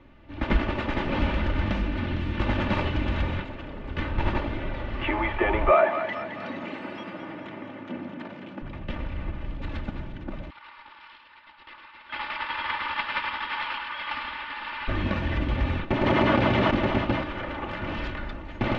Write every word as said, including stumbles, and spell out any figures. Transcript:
Huey standing by.